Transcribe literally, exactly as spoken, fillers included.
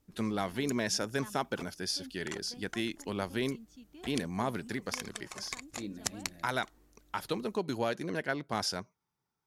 τον Λαβίν μέσα δεν θα έπαιρνε αυτές τις ευκαιρίες. Γιατί ο Λαβίν είναι μαύρη τρύπα στην επίθεση. Είναι, είναι. Αλλά αυτό με τον Κόμπι Γουάιτ είναι μια καλή πάσα.